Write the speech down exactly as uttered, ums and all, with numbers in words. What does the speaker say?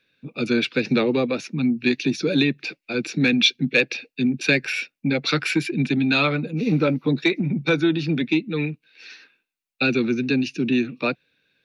Also wir sprechen darüber, was man wirklich so erlebt als Mensch im Bett, in Sex, in der Praxis, in Seminaren, in unseren konkreten persönlichen Begegnungen. Also wir sind ja nicht so die Rat